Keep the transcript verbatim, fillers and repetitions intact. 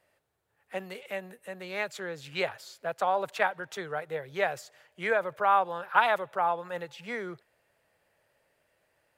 And the, and, and the answer is yes. That's all of chapter two right there. Yes, you have a problem, I have a problem, and it's you.